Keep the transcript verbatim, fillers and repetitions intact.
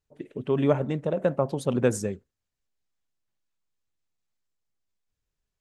وتقول لي واحد اتنين تلاته انت هتوصل لده ازاي.